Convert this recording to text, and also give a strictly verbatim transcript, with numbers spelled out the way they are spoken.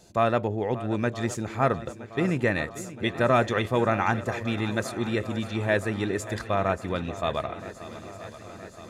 طالبه عضو مجلس الحرب بيني جانيتس بالتراجع فورا عن تحميل المسؤولية لجهازي الاستخبارات والمخابرات.